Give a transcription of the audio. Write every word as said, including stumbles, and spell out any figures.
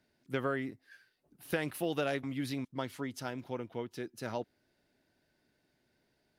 they're very thankful that I'm using my free time, quote unquote, to, to help